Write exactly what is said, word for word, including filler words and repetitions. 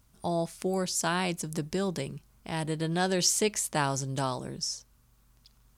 all four sides of the building added another six thousand dollars.